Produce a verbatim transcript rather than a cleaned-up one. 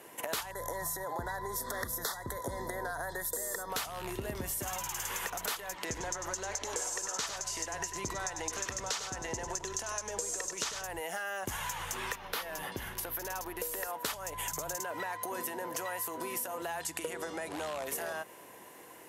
And light an incense when I need space. It's like an ending, I understand I'm my only limit. So I'm productive, never reluctant, never no fuck shit. I just be grinding, clipping my mind in. And with due time, and we gon' be shining, huh? Yeah, so for now we just stay on point. Rolling up Macwoods and them joints with weed so loud you can hear it make noise, huh?